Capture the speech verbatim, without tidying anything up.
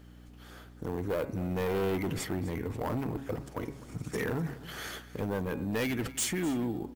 Then we've got negative three, negative one, and we've got a point there. And then at negative two,